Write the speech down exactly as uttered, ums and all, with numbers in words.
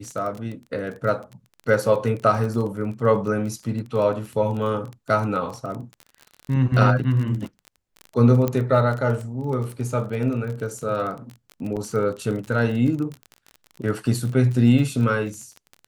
sabe? É, para o pessoal tentar resolver um problema espiritual de forma carnal, sabe? Uhum, Aí, uhum. quando eu voltei para Aracaju, eu fiquei sabendo, né, que essa moça tinha me traído. Eu fiquei super triste, mas